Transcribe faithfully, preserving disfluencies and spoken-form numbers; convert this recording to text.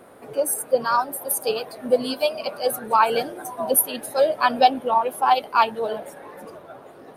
Anarchists denounce the state, believing it is violent, deceitful, and when glorified, idolatrous.